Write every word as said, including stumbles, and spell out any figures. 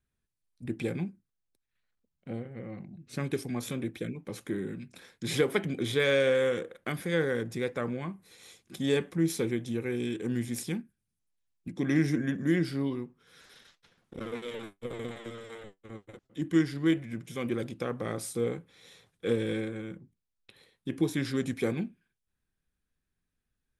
de piano. Euh, séance de formation de piano parce que j'ai en fait j'ai un frère direct à moi qui est plus, je dirais, un musicien. Du coup, lui, jou- lui, lui joue, euh, euh, il peut jouer, du- disons, de la guitare basse, euh, il peut aussi jouer du piano.